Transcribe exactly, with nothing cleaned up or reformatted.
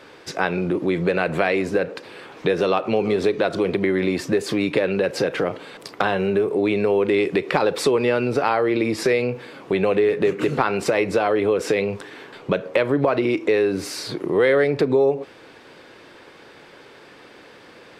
And we've been advised that there's a lot more music that's going to be released this weekend, et cetera. And we know the, the Calypsonians are releasing. We know the, the, the Pansides are rehearsing. But everybody is raring to go.